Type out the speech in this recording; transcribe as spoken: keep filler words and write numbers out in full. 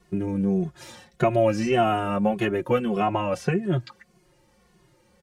nous, nous, comme on dit en bon québécois, nous ramasser. Là.